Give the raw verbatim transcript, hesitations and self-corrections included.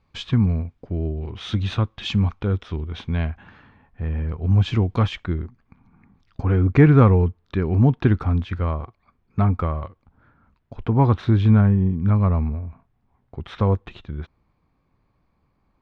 してもこう過ぎ去ってしまったやつをですね、えー、面白おかしくこれウケるだろうって思ってる感じがなんか言葉が通じないながらもこう伝わってきてです。